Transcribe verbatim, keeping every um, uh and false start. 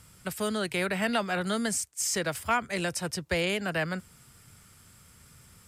har fået noget gave. Det handler om, er der noget, man sætter frem eller tager tilbage, når det er, man...